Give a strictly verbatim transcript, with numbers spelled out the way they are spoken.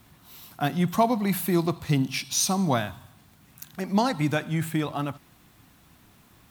Uh, you probably feel the pinch somewhere. It might be that you feel unappreciated.